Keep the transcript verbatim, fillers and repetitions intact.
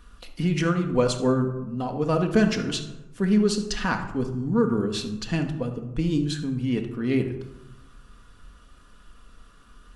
He journeyed westward, not without adventures, for he was attacked with murderous intent by the beings whom he had created.